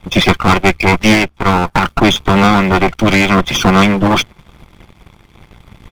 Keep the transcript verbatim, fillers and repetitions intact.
ci si accorge che dietro a questo mondo del turismo ci sono industrie